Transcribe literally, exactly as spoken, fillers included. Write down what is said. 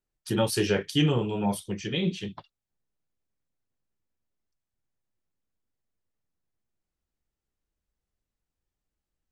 que não seja aqui no, no nosso continente?